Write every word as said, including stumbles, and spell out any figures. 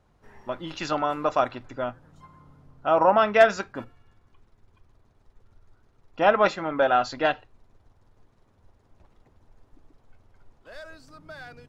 Bak iyi ki zamanında fark ettik ha. Ha Roman gel zıkkım. Gel başımın belası gel.